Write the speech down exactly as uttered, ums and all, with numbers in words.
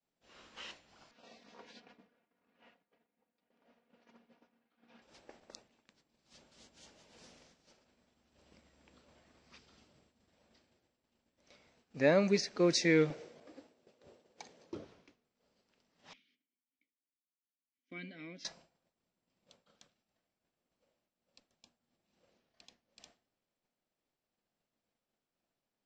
Then we go to find out